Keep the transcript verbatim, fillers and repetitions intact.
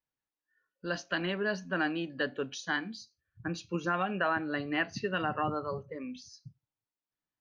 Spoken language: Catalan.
Les tenebres de la nit de Tots Sants ens posaven davant la inèrcia de la roda del temps.